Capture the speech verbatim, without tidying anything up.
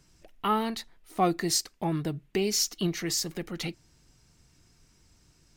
aren't focused on the best interests of the protected.